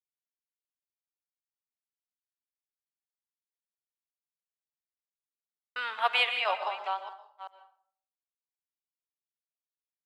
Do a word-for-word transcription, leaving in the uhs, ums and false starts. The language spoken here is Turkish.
Hmm, haberim yok ondan.